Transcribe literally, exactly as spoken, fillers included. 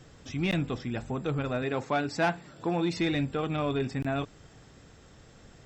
si la foto es verdadera o falsa, como dice el entorno del senador